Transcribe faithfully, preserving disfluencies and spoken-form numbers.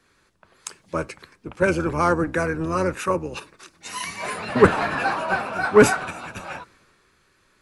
But the president of Harvard got in a lot of trouble with, with